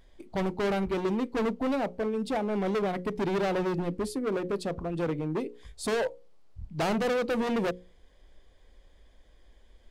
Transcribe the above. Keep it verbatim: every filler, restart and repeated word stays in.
కొనుక్కోవడానికి వెళ్ళింది. కొనుక్కుని అప్పటి నుంచి ఆమె మళ్ళీ వెనక్కి తిరిగి రాలేదు అని చెప్పేసి వీళ్ళైతే చెప్పడం జరిగింది. సో దాని తర్వాత వీళ్ళు